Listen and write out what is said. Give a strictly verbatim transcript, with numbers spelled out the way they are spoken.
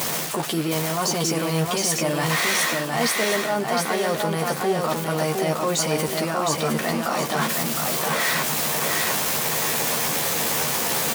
Kukivien ja lasinsirujen keskellä, väistellen rantaan ajautuneita puukappaleita ja pois heitettyjä autonrenkaita.